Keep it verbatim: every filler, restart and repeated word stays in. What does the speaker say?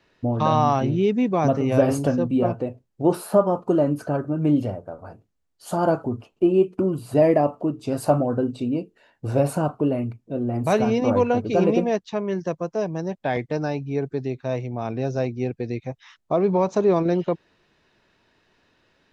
Modern हाँ भी, ये भी बात है मतलब यार इन वेस्टर्न सब भी का। आते हैं, वो सब आपको लेंस कार्ट में मिल जाएगा भाई। सारा कुछ ए टू जेड, आपको जैसा मॉडल चाहिए वैसा आपको लेंस लेंस भाई कार्ट ये नहीं प्रोवाइड बोल रहा कर कि देता है। इन्हीं में लेकिन अच्छा मिलता, पता है मैंने टाइटन आई गियर पे देखा है, हिमालयज आई गियर पे देखा है, और भी बहुत सारी ऑनलाइन